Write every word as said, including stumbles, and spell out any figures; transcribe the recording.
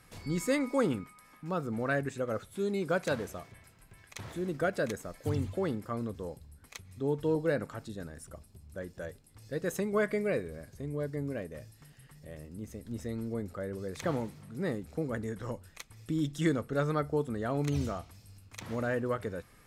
にせんコインまずもらえるし、だから普通にガチャでさ、普通にガチャでさ、コイン、コイン買うのと同等ぐらいの価値じゃないですか。だいたい。だいたいせんごひゃくえんぐらいでね、せんごひゃくえんぐらいで、えー、にせん、にせんコイン買えるわけで、しかもね、今回で言うと、ピーキュー のプラズマコートのヤオミンがもらえるわけだ。